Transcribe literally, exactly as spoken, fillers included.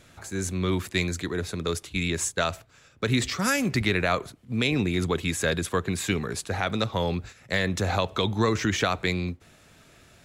move things, get rid of some of those tedious stuff. But he's trying to get it out, mainly is what he said, is for consumers to have in the home and to help go grocery shopping